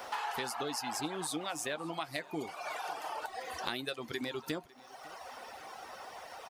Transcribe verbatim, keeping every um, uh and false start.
Fez dois risinhos, um a zero no Marreco. Ainda no primeiro tempo.